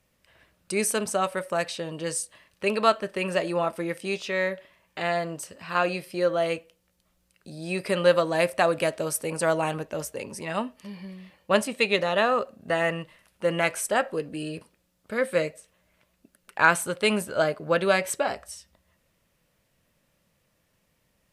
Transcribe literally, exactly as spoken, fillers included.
Do some self-reflection. Just think about the things that you want for your future and how you feel like you can live a life that would get those things or align with those things, you know? Mm-hmm. Once you figure that out, then the next step would be, perfect, ask the things like, what do I expect?